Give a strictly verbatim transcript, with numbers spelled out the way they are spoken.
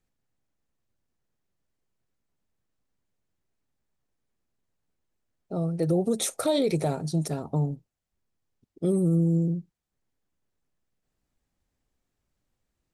어, 근데 너무 축하할 일이다, 진짜. 어. 음,